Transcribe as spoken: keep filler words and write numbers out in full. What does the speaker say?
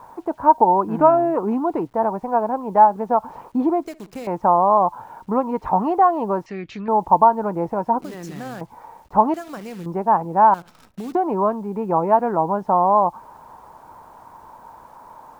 설득하고 이럴 음. 의무도 있다라고 생각을 합니다. 그래서 이십일 대 국회에서 물론 이게 정의당이 이것을 중요 법안으로 내세워서 하고 있지만 네네. 정의당만의 문제가 아니라 모든 의원들이 여야를 넘어서